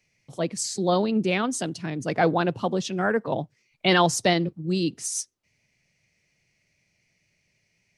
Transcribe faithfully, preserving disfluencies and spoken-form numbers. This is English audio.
like slowing down sometimes. Like I want to publish an article and I'll spend weeks